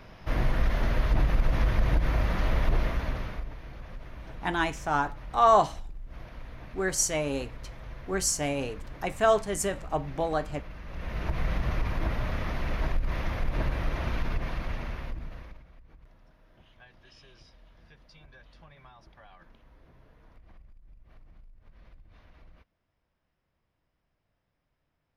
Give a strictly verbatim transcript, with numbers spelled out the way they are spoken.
And I thought, oh, we're saved. We're saved. I felt as if a bullet had. Right, this is fifteen to twenty miles per hour.